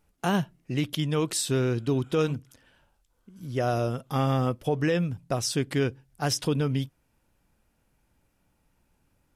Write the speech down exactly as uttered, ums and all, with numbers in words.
à l'équinoxe d'automne, il y a un problème parce que astronomique.